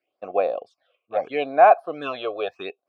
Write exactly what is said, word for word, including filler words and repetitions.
in Wales. Right. If you're not familiar with it,